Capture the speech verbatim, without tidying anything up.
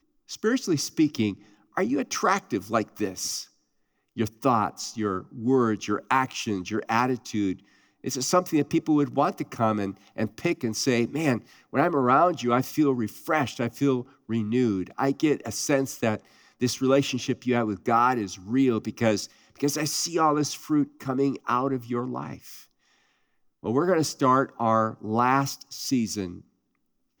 Spiritually speaking, are you attractive like this? Your thoughts, your words, your actions, your attitude. Is it something that people would want to come and, and pick and say, man, when I'm around you, I feel refreshed. I feel renewed. I get a sense that this relationship you have with God is real because, because I see all this fruit coming out of your life. Well, we're going to start our last season